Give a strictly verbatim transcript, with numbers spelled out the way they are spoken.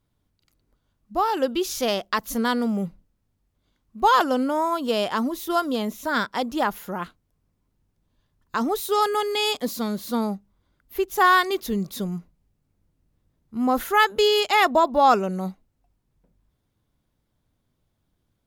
Bɔɔlo bi hyɛ atena no mu. Bɔɔlo no yɛ ahosuo mmiɛnsa a adi afra. Ahosuo no ne nsonson, fitaa ne tuntum. Mmɔfra bi rebɔ bɔɔlo no.